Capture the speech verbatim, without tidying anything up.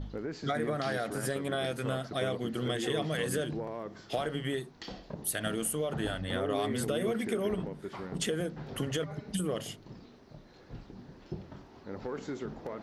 gariban hayatı, zengin hayatına ayak uydurma şey ama Ezel harbi bir senaryosu vardı yani ya. Ramiz dayı var bir kere oğlum. İçeride Tuncel var.